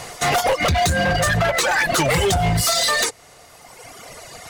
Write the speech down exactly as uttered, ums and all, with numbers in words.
Back to